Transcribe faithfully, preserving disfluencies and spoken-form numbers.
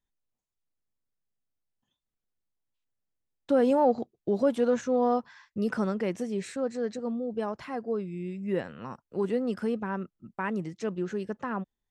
对，因为我会我会觉得说，你可能给自己设置的这个目标太过于远了。我觉得你可以把把你的这，比如说一个大